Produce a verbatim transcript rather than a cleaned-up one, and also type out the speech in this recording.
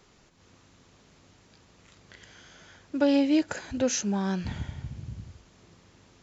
боевик душман